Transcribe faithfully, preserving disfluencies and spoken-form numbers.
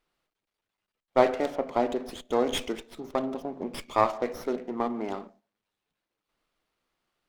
Seither verbreitet sich Deutsch durch Zuwanderung und Sprachwechsel immer mehr.